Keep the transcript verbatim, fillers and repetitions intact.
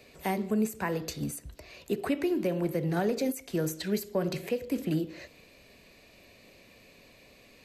and municipalities, equipping them with the knowledge and skills to respond effectively